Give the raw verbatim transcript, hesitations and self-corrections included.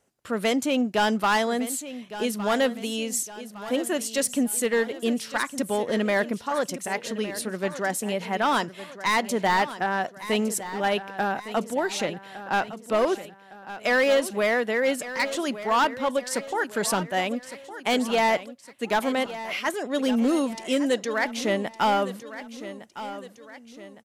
preventing gun violence preventing gun is one of these things that's just considered intractable in American politics, actually American sort of addressing it head on. Add to that uh, things like uh, abortion, uh, both areas where there is actually broad public support for something, and yet the government hasn't really moved in the direction of